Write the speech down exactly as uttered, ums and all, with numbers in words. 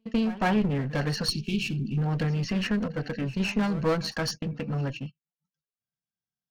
He pioneered the resuscitation and modernization of the traditional broadcasting technology.